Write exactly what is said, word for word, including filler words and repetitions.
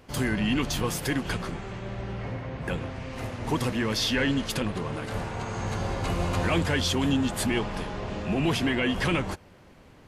とより命は捨てる覚悟だが、こたびは試合に来たのではない。蘭海上人に詰め寄って桃姫がいかなく